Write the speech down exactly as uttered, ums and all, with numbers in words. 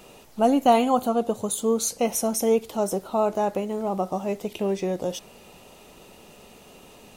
ولی در این اتاق به خصوص احساس یک تازه کار در بین رابقه‌های تکنولوژی رو داشت.